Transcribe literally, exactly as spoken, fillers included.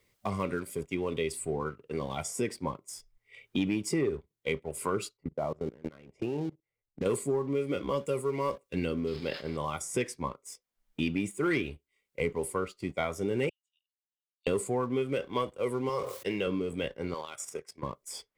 one hundred fifty-one days forward in the last six months. E B two, April first, two thousand nineteen, no forward movement month over month and no movement in the last six months. E B three, April first, two thousand eighteen, no forward movement month over month and no movement in the last six months.